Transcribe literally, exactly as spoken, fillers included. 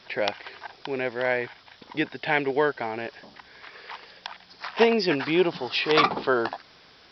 truck whenever I get the time to work on it. Thing's in beautiful shape for